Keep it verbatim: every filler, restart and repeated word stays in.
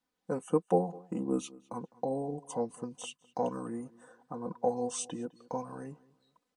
In football, he was an All-Conference honoree and an All-State honoree.